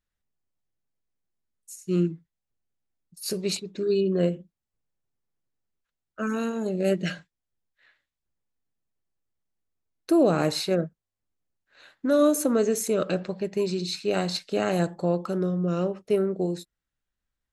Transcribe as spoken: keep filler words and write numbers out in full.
Sim. Substituir, né? Ah, é verdade. Tu acha? Nossa, mas assim, ó, é porque tem gente que acha que ah, a Coca normal tem um gosto.